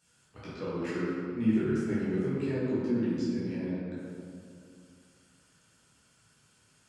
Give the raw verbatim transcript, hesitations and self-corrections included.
But to tell the truth, neither is thinking of the mechanical duties in hand.